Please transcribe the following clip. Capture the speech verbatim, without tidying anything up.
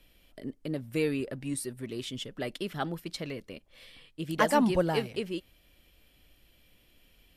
in, in a very abusive relationship. Like if hamufi chalete, if he doesn't give, if, if he